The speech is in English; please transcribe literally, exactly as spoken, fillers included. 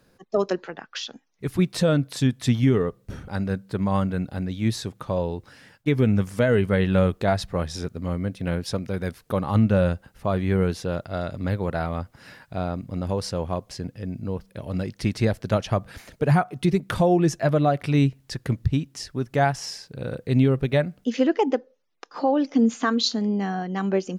the total production. If we turn to, to Europe and the demand and, and the use of coal, given the very, very low gas prices at the moment, you know, some, they've gone under five euros a, a megawatt hour um, on the wholesale hubs in, in North, on the T T F, the Dutch hub. But how do you think coal is ever likely to compete with gas uh, in Europe again? If you look at the coal consumption uh, numbers in